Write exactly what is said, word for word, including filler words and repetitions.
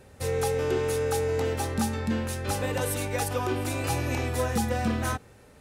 Pero sigues conmigo eterna.